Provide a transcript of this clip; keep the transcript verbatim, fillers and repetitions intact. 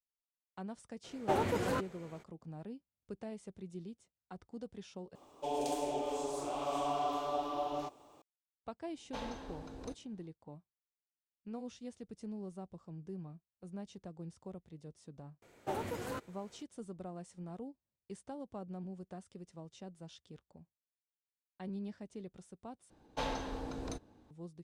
Она вскочила и забегала вокруг норы, пытаясь определить, откуда пришел. Пока еще далеко, очень далеко. Но уж если потянуло запахом дыма, значит огонь скоро придет сюда. Волчица забралась в нору и стала по одному вытаскивать волчат за шкирку. Они не хотели просыпаться в воздухе.